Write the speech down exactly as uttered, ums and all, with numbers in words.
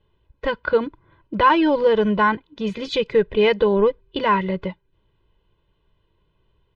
Takım dağ yollarından gizlice köprüye doğru ilerledi.